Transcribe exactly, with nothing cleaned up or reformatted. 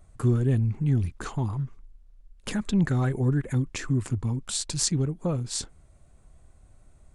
good and nearly calm, Captain Guy ordered out two of the boats to see what it was.